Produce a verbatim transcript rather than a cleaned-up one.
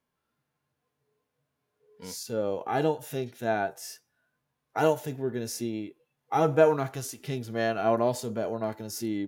Mm. So I don't think that I don't think we're gonna see. I would bet we're not gonna see Kingsman. I would also bet we're not gonna see